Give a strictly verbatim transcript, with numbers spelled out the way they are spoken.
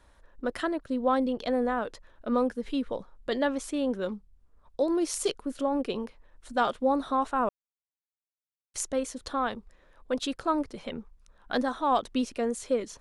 mechanically winding in and out among the people, but never seeing them, almost sick with longing for that one half-hour space of time when she clung to him, and her heart beat against his.